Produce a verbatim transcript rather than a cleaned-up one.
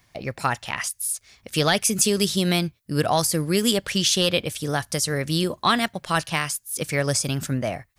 your podcasts. If you like Sincerely Human, we would also really appreciate it if you left us a review on Apple Podcasts if you're listening from there.